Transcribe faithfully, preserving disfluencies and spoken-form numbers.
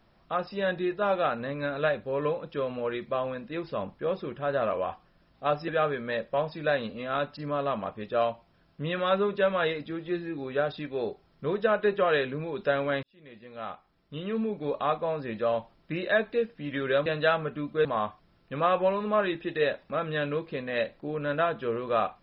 အာဆီယံဒေသကနိုင်ငံအလိုက်ဘောလုံးအကျော်မော်တွေပါဝင်သရုပ်ဆောင်ပြောဆိုထားကြတာပါ။အာဆီယံပြပေမဲ့ပေါင်းစည်းလိုက်ရင်အင်အားကြီးမားလာမှာဖြစ်ကြောင်းအမြင့်မားဆုံးကျန်းမာရေးအကျိုးကျေးဇူးကိုရရှိဖို့နိုးကြားတက်ကြွတဲ့လူမှုအတိုင်းဝိုင်းရှိနေခြင်းကညီညွတ်မှုကိုအားကောင်းစေကြောင်း The Active ဗီဒီယိုထဲပြန်ကြားမတူကွဲမှာမြန်မာဘောလုံးသမားတွေဖြစ်တဲ့မမြတ်နိုးခင်နဲ့ကိုနန္ဒကျော်တို့က